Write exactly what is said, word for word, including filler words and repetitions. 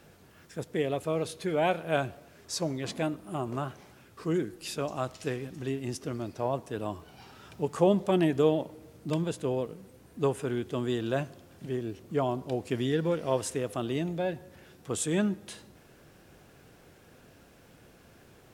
Jag ska spela för oss. Tyvärr är sångerskan Anna sjuk så att det blir instrumentalt idag. Och kompani då, de består då förutom Ville, Vill Jan-Åke Wilborg av Stefan Lindberg på synt.